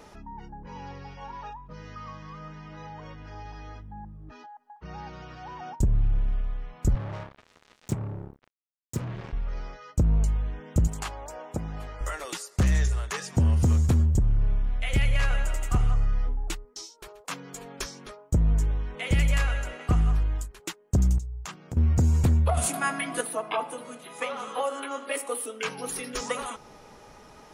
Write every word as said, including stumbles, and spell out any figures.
Ultimamente eu só porto o que vem. Ouro no pescoço, no pulso e no dente.